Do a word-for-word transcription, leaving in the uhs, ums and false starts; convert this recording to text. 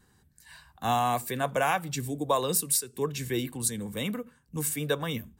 A FenaBrave divulga o balanço do setor de veículos em novembro, no fim da manhã.